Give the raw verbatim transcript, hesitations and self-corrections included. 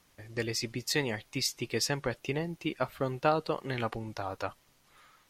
Delle esibizioni artistiche sempre attinenti affrontato nella puntata.